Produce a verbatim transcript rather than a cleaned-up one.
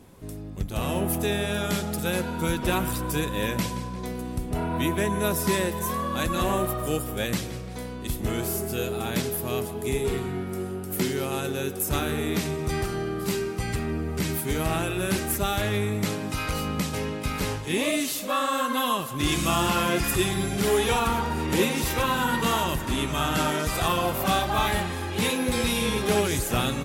Und auf der Treppe dachte er, wie wenn das jetzt ein Aufbruch wäre. Ich müsste einfach gehen, für alle Zeit, für alle Zeit. Ich war noch niemals in New York, ich war noch niemals auf Hawaii, ging nie durch Sand.